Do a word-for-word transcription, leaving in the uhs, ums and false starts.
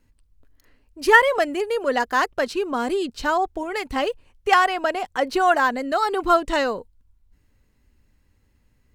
જ્યારે મંદિરની મુલાકાત પછી મારી ઇચ્છાઓ પૂર્ણ થઈ ત્યારે મને અજોડ આનંદનો અનુભવ થયો.